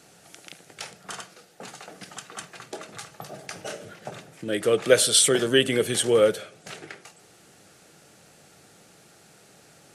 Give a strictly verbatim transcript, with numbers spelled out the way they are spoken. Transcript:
May God bless us through the reading of his word.